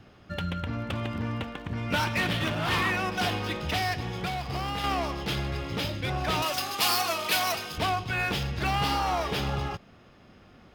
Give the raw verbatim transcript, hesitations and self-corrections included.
Now if you feel that you can't go on because all of your hope is gone,